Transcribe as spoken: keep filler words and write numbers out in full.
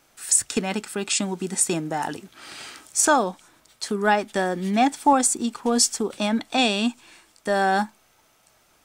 kinetic friction will be the same value. So to write the net force equals to M A, the